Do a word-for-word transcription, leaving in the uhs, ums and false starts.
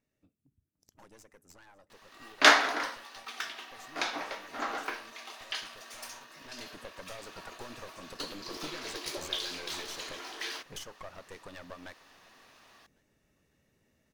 hogy ezeket az ajánlatokat nem építette be azokat a kontrollpontokat, amikor ugyanezeket az ellenőrzéseket és sokkal hatékonyabban meg